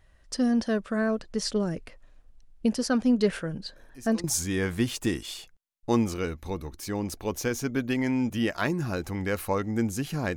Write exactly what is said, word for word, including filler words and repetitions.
turned her proud dislike into something different. Ist uns sehr wichtig. Unsere Produktionsprozesse bedingen die Einhaltung der folgenden Sicherheitsstandards.